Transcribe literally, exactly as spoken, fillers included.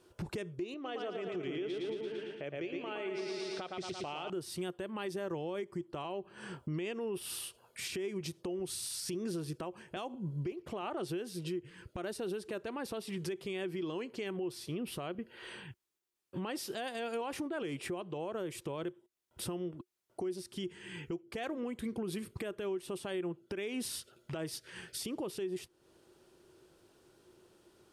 Porque é bem mais aventuresco, é bem mais capa-espada, assim, até mais heróico e tal, menos cheio de tons cinzas e tal. É algo bem claro, às vezes, de parece às vezes que é até mais fácil de dizer quem é vilão e quem é mocinho, sabe? Mas é, eu acho um deleite, eu adoro a história, são coisas que eu quero muito, inclusive porque até hoje só saíram três das cinco ou seis histórias